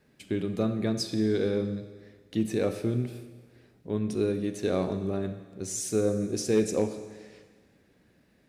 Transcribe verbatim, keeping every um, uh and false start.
gespielt und dann ganz viel ähm, G T A fünf und äh, G T A Online. Es ähm, ist ja jetzt auch